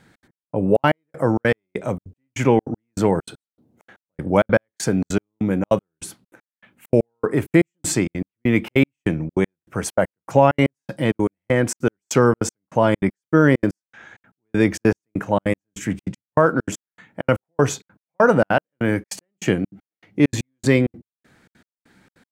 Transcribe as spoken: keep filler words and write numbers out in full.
a wide array of digital resources like WebEx and Zoom and others for efficiency in communication with prospective clients and to enhance their service and client experience with existing clients and strategic partners. And of course, part of that, an extension, is using